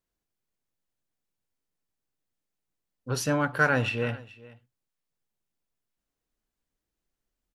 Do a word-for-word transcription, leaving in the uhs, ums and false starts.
Você é um acarajé.